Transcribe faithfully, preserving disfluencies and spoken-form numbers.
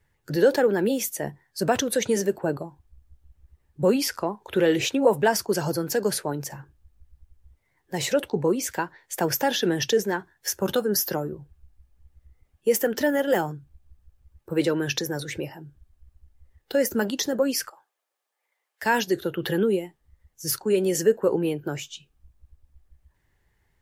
Gdy dotarł na miejsce, zobaczył coś niezwykłego. Boisko, które lśniło w blasku zachodzącego słońca. Na środku boiska stał starszy mężczyzna w sportowym stroju. Jestem trener Leon, powiedział mężczyzna z uśmiechem. To jest magiczne boisko. Każdy, kto tu trenuje, zyskuje niezwykłe umiejętności.